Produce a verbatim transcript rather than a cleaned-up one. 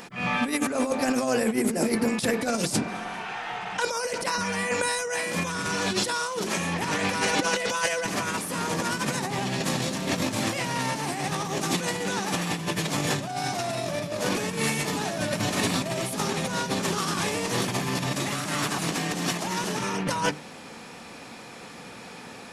Vive le rock'n'roll et vive la rhythm shakers. I'm only down in Mary One Jones. Everybody bloody body records on my bed. Yeah, on my baby. Oh, baby, it's on my mind. Yeah, oh, Lord,